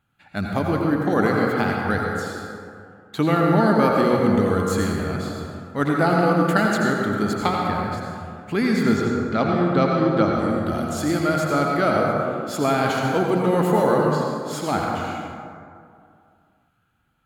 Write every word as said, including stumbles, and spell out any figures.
and public reporting of hack rates. To learn more about the Open Door at C M S, or to download a transcript of this podcast, please visit w w w dot c m s dot gov slash open door forums slash